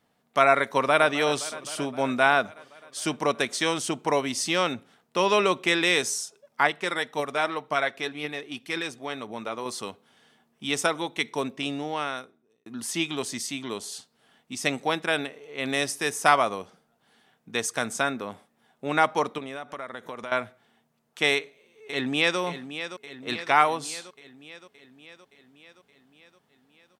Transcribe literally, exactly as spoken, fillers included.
para recordar a Dios su bondad, su protección, su provisión, todo lo que Él es. Hay que recordarlo para que Él viene y que Él es bueno, bondadoso. Y es algo que continúa siglos y siglos. Y se encuentran en este sábado descansando. Una oportunidad para recordar que el miedo, el, miedo, el, miedo, el caos, el miedo, el miedo, el miedo, el miedo, el miedo, el miedo,